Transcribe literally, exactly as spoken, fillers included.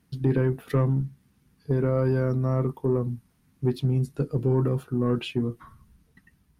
is derived from Erayanarkolam, which means the abode of Lord Shiva.